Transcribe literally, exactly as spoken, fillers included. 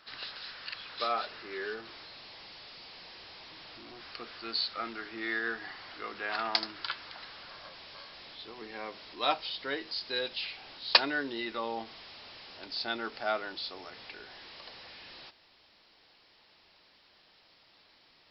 spot here. We'll put this under here, go down. So we have left straight stitch, center needle, and center pattern selector.